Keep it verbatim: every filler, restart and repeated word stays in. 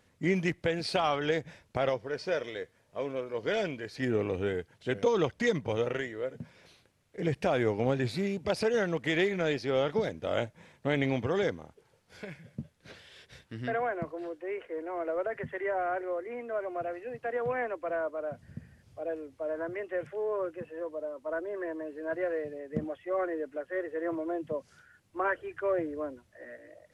indispensable para ofrecerle a uno de los grandes ídolos de, de sí. todos los tiempos de River, el estadio, como él decía. Si Pasarela no quiere ir, nadie se va a dar cuenta, ¿eh? No hay ningún problema. Pero bueno, como te dije, no, la verdad que sería algo lindo, algo maravilloso, y estaría bueno para, para, para, el, para el ambiente del fútbol, qué sé yo, para, para mí me, me llenaría de, de, de emoción y de placer, y sería un momento mágico, y bueno, eh,